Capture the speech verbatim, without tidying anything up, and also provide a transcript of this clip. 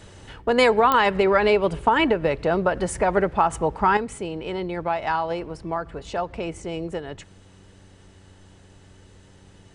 When they arrived, they were unable to find a victim, but discovered a possible crime scene in a nearby alley. It was marked with shell casings and a